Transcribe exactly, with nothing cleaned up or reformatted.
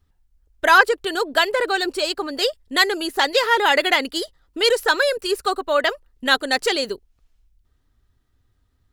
ప్రాజెక్టును గందరగోళం చేయకముందే నన్ను మీ సందేహాలు అడగడానికి మీరు సమయం తీసుకోకపోవడం నాకు నచ్చలేదు.